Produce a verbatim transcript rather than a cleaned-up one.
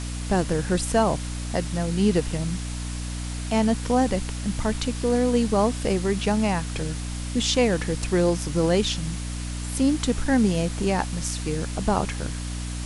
Feather herself had no need of him. An athletic and particularly well-favored young actor, who shared her thrills of elation, seemed to permeate the atmosphere about her.